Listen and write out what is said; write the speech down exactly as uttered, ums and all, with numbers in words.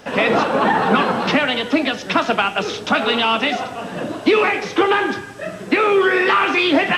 Kids, not caring a tinker's cuss about the struggling artist. You excrement! You lousy hypocrite!